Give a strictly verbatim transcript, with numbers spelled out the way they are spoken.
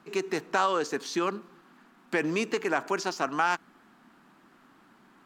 que este estado de excepción permite que las Fuerzas Armadas